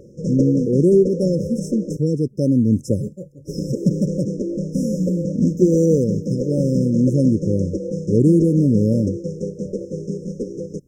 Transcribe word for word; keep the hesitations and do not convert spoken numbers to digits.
음, 월요일보다 훨씬 좋아졌다는 문자. 이게 가장 인상 깊어요. 월요일에는 뭐야?